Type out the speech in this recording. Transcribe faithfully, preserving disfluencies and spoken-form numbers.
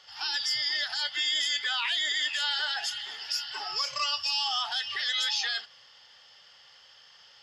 عليها بيد عيده والرضاها كل شيء.